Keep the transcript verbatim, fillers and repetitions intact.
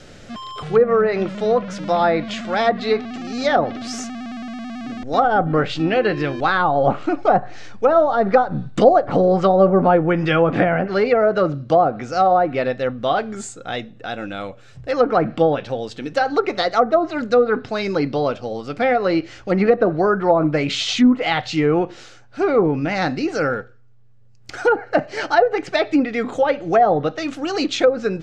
Quivering folks by tragic yelps. Wow. Well, I've got bullet holes all over my window, apparently. Or are those bugs? Oh, I get it. They're bugs? I I don't know. They look like bullet holes to me. That, look at that. Oh, those are those are plainly bullet holes. Apparently, when you get the word wrong, they shoot at you. Oh, man, these are... I was expecting to do quite well, but they've really chosen